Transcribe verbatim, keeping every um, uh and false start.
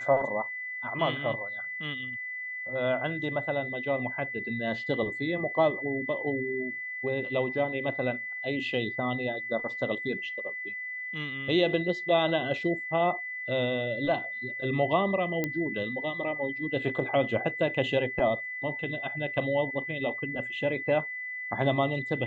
حرة، أعمال م- حرة يعني. م- آه، عندي مثلا مجال محدد إني أشتغل فيه مقابل، وب- و- ولو جاني مثلا أي شيء ثاني أقدر أشتغل فيه بشتغل فيه. م- هي بالنسبة أنا أشوفها آه لا، المغامرة موجودة، المغامرة موجودة في كل حاجة، حتى كشركات. ممكن احنا كموظفين لو كنا في شركة احنا ما ننتبه